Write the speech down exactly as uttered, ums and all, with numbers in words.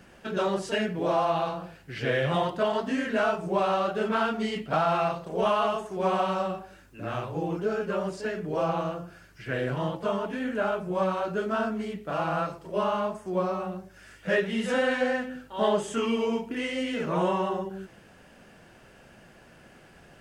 Dans ces bois, j'ai entendu la voix de mamie par trois fois. La rôde dans ces bois, j'ai entendu la voix de mamie par trois fois. Elle disait en soupirant,